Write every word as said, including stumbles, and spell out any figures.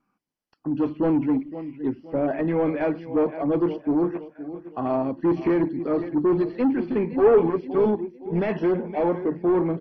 I'm just wondering if uh, anyone else got another score. Uh, please share it with us, because it's interesting always to measure our performance